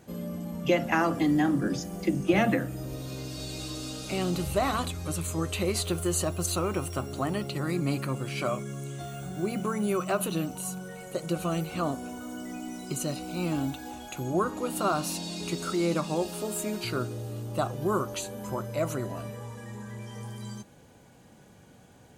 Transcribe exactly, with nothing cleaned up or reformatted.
get out in numbers together. And that was a foretaste of this episode of the Planetary Makeover Show. We bring you evidence that divine help is at hand to work with us to create a hopeful future that works for everyone.